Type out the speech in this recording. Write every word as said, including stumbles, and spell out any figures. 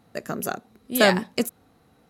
that comes up. So yeah. It's